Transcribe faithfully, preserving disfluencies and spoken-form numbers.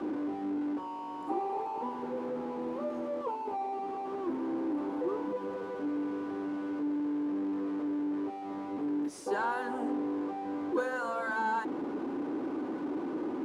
sun will